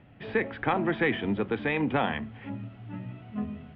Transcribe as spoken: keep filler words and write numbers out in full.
Six conversations at the same time.